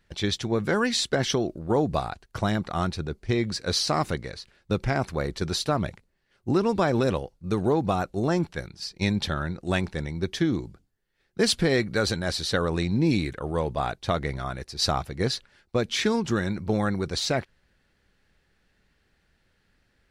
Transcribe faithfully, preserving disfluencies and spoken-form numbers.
is to a very special robot clamped onto the pig's esophagus, the pathway to the stomach. Little by little, the robot lengthens, in turn lengthening the tube. This pig doesn't necessarily need a robot tugging on its esophagus, but children born with a section